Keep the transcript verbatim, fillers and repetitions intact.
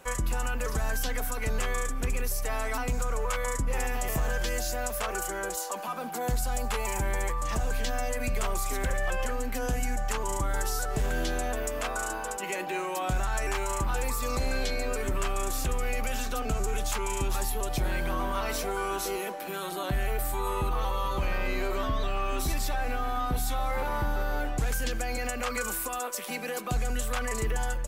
Count on the racks like a fucking nerd. Making a stack, I can go to work. Yeah, for the bitch, yeah, for the first. I'm popping perks, I ain't getting hurt. Hellcat, it be gon' skirt. I'm doing good, you doing worse. Yeah, you can't do what I do. I think you lean with the blues. So many bitches don't know who to choose. I spill drink on my trues. Eating pills like hate food. I won't win, you gon' lose. You try to know I'm sorry. Racing and banging, I don't give a fuck. To keep it a buck, I'm just running it up.